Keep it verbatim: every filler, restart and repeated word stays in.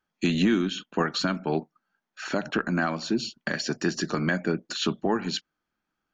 He used, for example, factor analysis, a statistical method, to support his